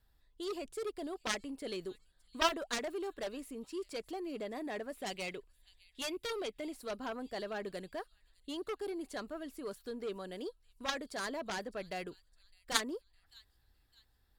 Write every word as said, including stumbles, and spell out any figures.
ఈ హెచ్చరికను పాటించలేదు. వాడు అడవిలో ప్రవేశించి చెట్లనీడన నడవసాగాడు. ఎంతో మెత్తని స్వభావం కలవాడు గనుక ఇంకొకరిని చంపవలసి వస్తుందేమోనని వాడు చాలా బాధపడ్డాడు. కాని